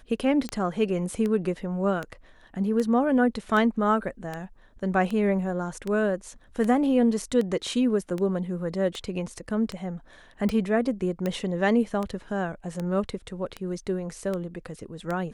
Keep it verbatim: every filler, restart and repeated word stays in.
He came to tell Higgins he would give him work, and he was more annoyed to find Margaret there than by hearing her last words, for then he understood that she was the woman who had urged Higgins to come to him, and he dreaded the admission of any thought of her as a motive to what he was doing solely because it was right.